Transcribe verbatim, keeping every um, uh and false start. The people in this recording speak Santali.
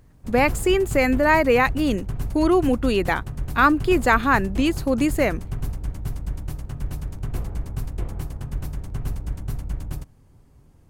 ᱵᱷᱮᱠᱥᱤᱱ ᱥᱮᱱᱫᱽᱨᱟᱭ ᱨᱮᱭᱟᱜ ᱤᱧ ᱠᱩᱨᱩᱢᱩᱴᱩᱭᱮᱫᱟ, ᱟᱢ ᱠᱤ ᱡᱟᱦᱟᱱ ᱫᱤᱥ ᱦᱩᱫᱤᱥᱮᱢ